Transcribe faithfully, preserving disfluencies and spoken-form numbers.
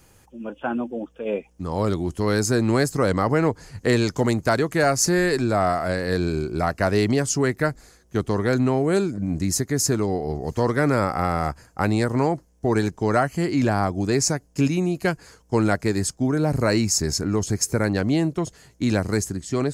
conversando con ustedes. No, el gusto es nuestro. Además, bueno, el comentario que hace la, el, la Academia Sueca que otorga el Nobel dice que se lo otorgan a, a, a Nierno por el coraje y la agudeza clínica con la que descubre las raíces, los extrañamientos y las restricciones